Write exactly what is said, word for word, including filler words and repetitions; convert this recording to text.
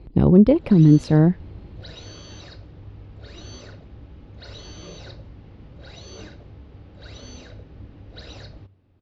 No one did come in, sir.